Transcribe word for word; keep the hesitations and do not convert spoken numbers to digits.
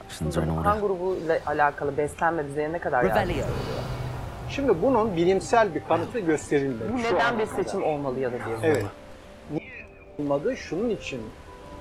kan grubu ile alakalı beslenme düzeyine ne kadar yardımcı oluyor? Şimdi bunun bilimsel bir kanıtı gösterilmedi. Bu neden bir seçim olmalı ya da diye. Evet. Niye olmadı? Şunun için